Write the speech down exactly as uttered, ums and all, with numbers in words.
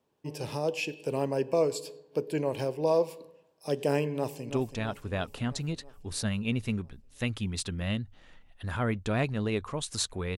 to hardship that I may boast, but do not have love, I gain nothing. Dogged out without counting it or saying anything but "thank you, Mister Man," and hurried diagonally across the square